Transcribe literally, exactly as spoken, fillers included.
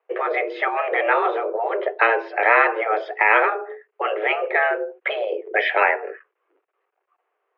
Position genauso gut als Radius r und Winkel Pi beschreiben.